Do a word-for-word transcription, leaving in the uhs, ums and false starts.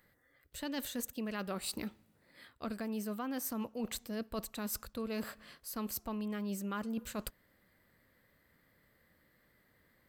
Przede wszystkim radośnie. Organizowane są uczty, podczas których są wspominani zmarli przodkowie.